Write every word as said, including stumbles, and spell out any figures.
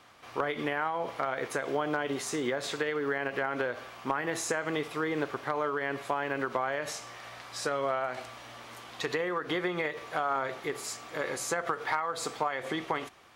Right now uh, it's at one ninety C. Yesterday we ran it down to minus seventy-three and the propeller ran fine under bias. So uh, today we're giving it uh, its a separate power supply of three point